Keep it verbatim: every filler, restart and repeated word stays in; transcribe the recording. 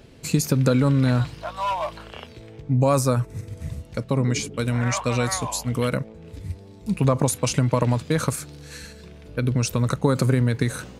Есть отдаленная база, которую мы сейчас пойдем уничтожать, собственно говоря. Туда просто пошлем пару морпехов. Я думаю, что на какое-то время это их